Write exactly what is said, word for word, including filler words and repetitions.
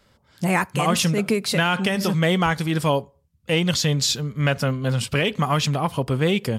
Nou ja, kent. Als je hem, ik, ik zeg, nou, kent of meemaakt of in ieder geval enigszins met hem, met hem spreekt. Maar als je hem de afgelopen weken